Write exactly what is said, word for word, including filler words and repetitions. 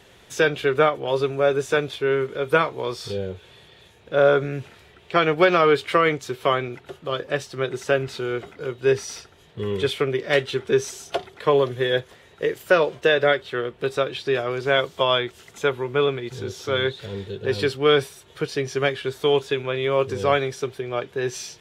centre of that was and where the centre of, of that was. Yeah. Um, kind of when I was trying to find, like, estimate the centre of, of this, mm. just from the edge of this column here, it felt dead accurate, but actually I was out by several millimetres, so it it's just worth putting some extra thought in when you are designing yeah. something like this.